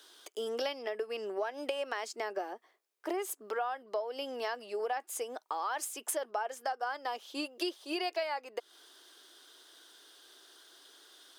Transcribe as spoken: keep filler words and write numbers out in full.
England ನಡುವಿನ one day ಮ್ಯಾಚ್ನ್ಯಾಗ Chris broad ಬೌಲಿಂಗ್ನ್ಯಾಗ Yuvraj Singh R sixer ಬಾರಿಸಿದಾಗ ನಾ ಹಿಗ್ಗಿ ಹೀರೆಕಾಯಿ ಆಗಿದ್ದೆ.